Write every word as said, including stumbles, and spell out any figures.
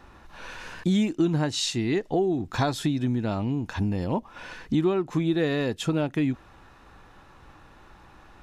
이은하 씨, 어우, 가수 이름이랑 같네요. 일월 구일에 초등학교 육